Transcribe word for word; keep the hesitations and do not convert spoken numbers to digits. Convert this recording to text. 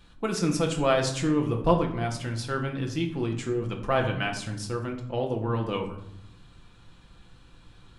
What is in such wise true of the public master and servant is equally true of the private master and servant all the world over.